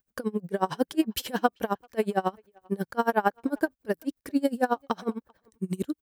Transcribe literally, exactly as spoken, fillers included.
ग्राहकेभ्यः प्राप्तया नकारात्मकप्रतिक्रियया अहं निरुत्साहः